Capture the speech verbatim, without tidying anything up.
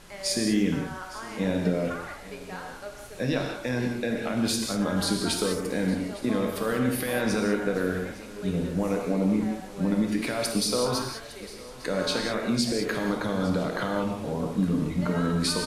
city, and and, uh, and yeah, and, and I'm just I'm, I'm super stoked. And you know, for any fans that are that are you know want to want to meet want to meet the cast themselves, uh, check out east bay comic con dot com, or you know you can go on any social